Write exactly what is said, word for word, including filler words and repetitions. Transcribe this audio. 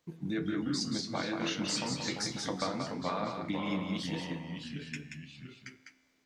Der Blues mit bayerischen Songtexten verband, war Willy Michel.